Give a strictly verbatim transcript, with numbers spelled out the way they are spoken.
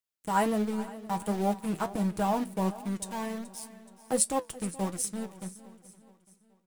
Finally, after walking up and down for a few times, I stopped before the sleeper.